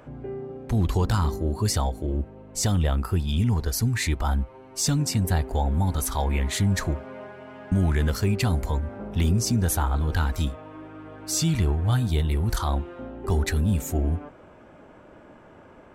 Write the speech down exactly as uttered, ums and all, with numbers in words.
布托大湖和小湖像两颗遗落的松石般镶嵌在广袤的草原深处，牧人的黑帐篷零星地洒落大地，溪流蜿蜒流淌，构成一幅